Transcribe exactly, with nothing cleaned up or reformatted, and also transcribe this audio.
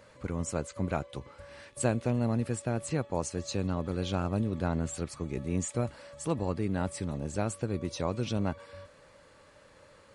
u Prvom svetskom ratu. Centralna manifestacija posvećena obeležavanju Dana srpskog jedinstva, slobode i nacionalne zastave biće održana